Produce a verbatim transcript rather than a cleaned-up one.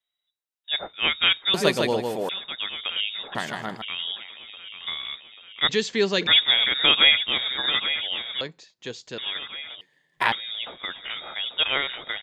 It feels like a little forced. It just feels like just to